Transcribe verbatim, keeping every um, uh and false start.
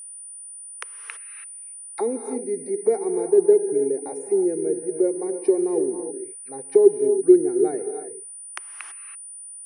Aŋutiɖiɖi ƒe amadede koe le asinye medi be matsɔ na wò nàtsɔ dzo blo nya lae.